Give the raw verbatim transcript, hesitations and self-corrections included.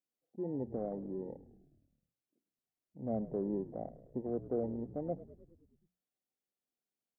勤務とはいえ、なんというか、仕事にその、